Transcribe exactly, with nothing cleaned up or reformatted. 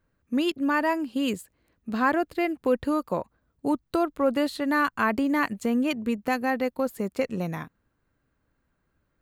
ᱢᱤᱫ ᱢᱟᱨᱟᱝ ᱦᱤᱸᱥ ᱵᱷᱟᱨᱚᱛ ᱨᱮᱱ ᱯᱟᱹᱴᱷᱩᱣᱟᱹ ᱠᱚ ᱩᱛᱛᱚᱨ ᱯᱨᱚᱫᱮᱥ ᱨᱮᱱᱟᱜ ᱟᱹᱰᱤᱱᱟᱜ ᱡᱮᱜᱮᱫ ᱵᱤᱨᱫᱟᱹᱜᱟᱲ ᱨᱮᱠᱚ ᱥᱮᱪᱮᱫ ᱞᱮᱱᱟ ᱾